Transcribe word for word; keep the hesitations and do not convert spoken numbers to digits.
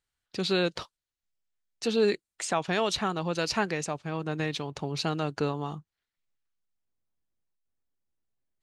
就是童就是小朋友唱的或者唱给小朋友的那种童声的歌吗？